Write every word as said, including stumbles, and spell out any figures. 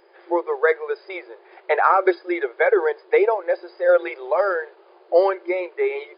for the regular season. And obviously the veterans, they don't necessarily learn on game day.